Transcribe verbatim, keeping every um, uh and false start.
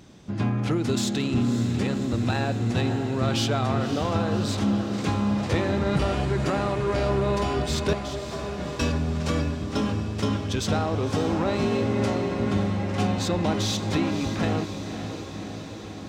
Through the steam in the maddening rush hour noise, in an underground railroad station, just out of the rain, so much steep and